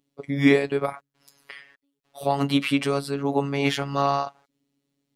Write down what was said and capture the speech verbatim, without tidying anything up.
约，对吧？皇帝批折子如果没什么